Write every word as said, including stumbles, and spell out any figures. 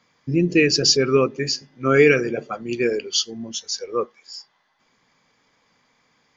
Descendiente de sacerdotes, no era de la familia de los sumos sacerdotes.